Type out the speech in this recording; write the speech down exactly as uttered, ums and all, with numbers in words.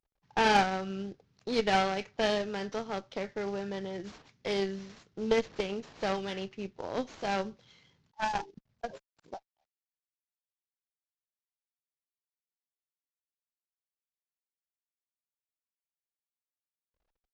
um, you know, like the mental health care for women is is missing so many people. So, uh,